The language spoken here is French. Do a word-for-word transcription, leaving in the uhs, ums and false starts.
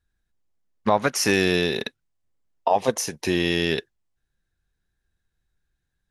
Bah, en fait, c'est, en fait, c'était,